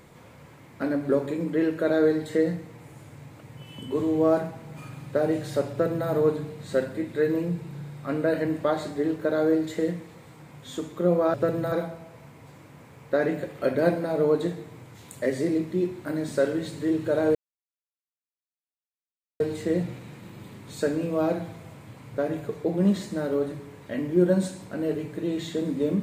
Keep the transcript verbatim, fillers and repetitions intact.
અને blocking drill કરાવેલ છે. ગુરુવાર તારીખ સત્તરના રોજ circuit training underhand pass drill કરાવેલ છે. શુક્રવારના તારીખ અઢારના રોજ એઝિલિટી અને સર્વિસ ડ્રીલ કરાવેલ છે. શનિવાર તારીખ ઓગણીસના રોજ એન્ડ્યુરન્સ અને રિક્રિએશન ગેમ